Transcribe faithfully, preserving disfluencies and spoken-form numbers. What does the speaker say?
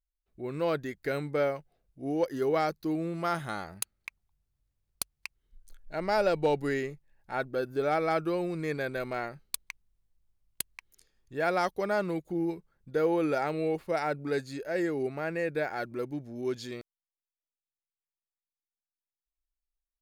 wònɔ ɖi kem be yewoato ŋu mahã. Ema le bɔbɔe, agbledela la ɖo eŋu nɛ nenema. Ya la kɔna nuku ɖewo le amewo ƒe agble dzi eye wòmanɛ ɖe agble bubuwo dzi.